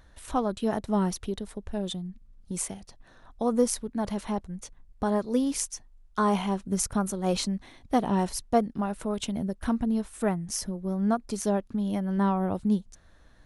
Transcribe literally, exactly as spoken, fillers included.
"Followed your advice, beautiful Persian," he said. "All this would not have happened, but at least I have this consolation, that I have spent my fortune in the company of friends who will not desert me in an hour of need."